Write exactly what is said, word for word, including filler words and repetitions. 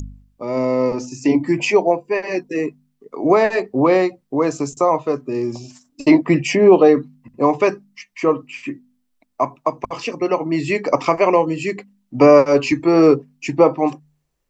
Euh, c'est c'est une culture en fait. Et- ouais, ouais, ouais, c'est ça en fait. Et c'est une culture et, et en fait, tu, tu- à, à partir de leur musique, à travers leur musique, bah, tu peux, tu peux apprendre.